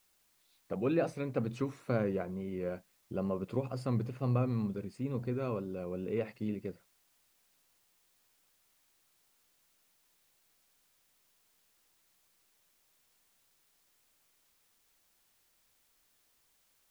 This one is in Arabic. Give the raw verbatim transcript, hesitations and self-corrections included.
طب قول لي اصلا انت بتشوف آه، يعني آه، لما بتروح اصلا بتفهم بقى من المدرسين وكده ولا ولا ايه؟ احكي لي كده.